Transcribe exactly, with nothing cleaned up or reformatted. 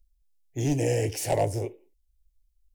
いいね、木更津。